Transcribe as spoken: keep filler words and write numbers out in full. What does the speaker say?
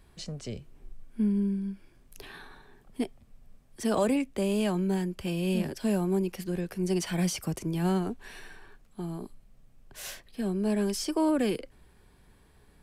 신지. 음, 제가 어릴 때 엄마한테 음. 저희 어머니께서 노래를 굉장히 잘하시거든요. 어, 이렇게 엄마랑 시골에